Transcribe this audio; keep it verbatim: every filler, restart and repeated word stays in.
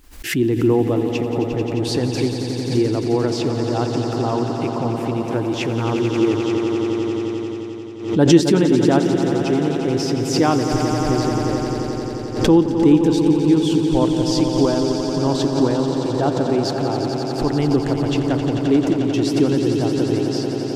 File Global ci copre più sensi di elaborazione dati cloud e confini tradizionali virtuali. La gestione dei dati eterogenei è essenziale per le imprese moderne. Toad Data Studio supporta S Q L, NoSQL e Database Cloud, fornendo capacità complete di gestione del database.